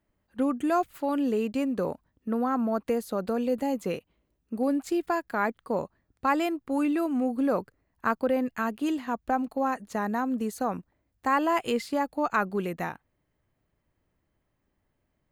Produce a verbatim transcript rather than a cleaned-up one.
Rudolph phone Leyden ᱫᱚ ᱱᱚᱣᱟ ᱢᱚᱛ ᱮ ᱥᱚᱫᱚᱨ ᱞᱮᱫᱟᱭ ᱡᱮ ᱜᱚᱧᱡᱤᱯᱷᱟ ᱠᱟᱨᱰ ᱠᱚ ᱯᱟᱞᱮᱱ ᱯᱩᱭᱞᱩ ᱢᱩᱜᱷᱚᱞᱠᱚ ᱟᱠᱚᱨᱮᱱ ᱟᱹᱜᱤᱞ ᱦᱟᱯᱲᱟᱢ ᱠᱚᱣᱟᱜ ᱡᱟᱱᱟᱢ ᱫᱤᱥᱚᱢ ᱛᱟᱞᱟ ᱮᱥᱤᱭᱟ ᱠᱚ ᱟᱹᱜᱩ ᱞᱮᱫᱟ ᱾